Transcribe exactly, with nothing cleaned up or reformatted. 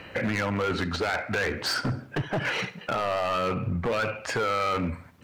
me on those exact dates. uh, but um,